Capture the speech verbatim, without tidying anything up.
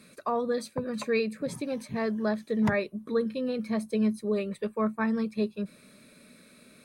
all this from the tree, twisting its head left and right, blinking and testing its wings before finally taking